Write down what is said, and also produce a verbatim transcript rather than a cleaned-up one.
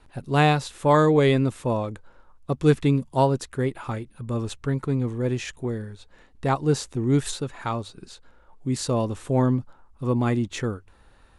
At last, far away in the fog, uplifting all its great height above a sprinkling of reddish squares, doubtless the roofs of houses, we saw the form of a mighty church.